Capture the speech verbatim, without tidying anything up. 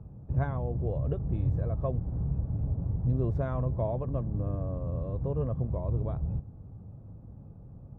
thao của Đức thì sẽ là không. Nhưng dù sao nó có vẫn còn uh, tốt hơn là không có thôi các bạn.